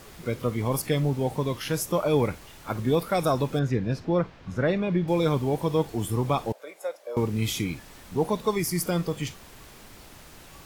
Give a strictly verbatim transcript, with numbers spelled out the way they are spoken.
Petrovi Horskému dôchodok šesťsto eur. Ak by odchádzal do penzie neskôr, zrejme by bol jeho dôchodok už zhruba o tridsať eur nižší. Dôchodkový systém totiž